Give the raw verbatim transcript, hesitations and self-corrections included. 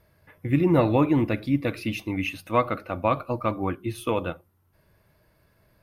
Ввели налоги на такие токсичные вещества, как табак, алкоголь и сода.